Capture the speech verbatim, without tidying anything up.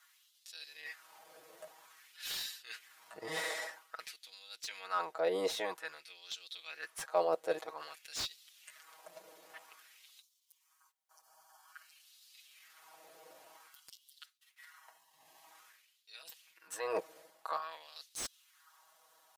それでねあと友達もなんか飲酒運転の同乗とかで捕まったりとかもあったし、いや前回は